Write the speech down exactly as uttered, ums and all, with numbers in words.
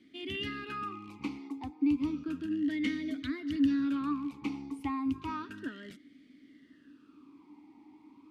अपने घर को तुम बना लो आज न्यारा, सांता क्लॉज।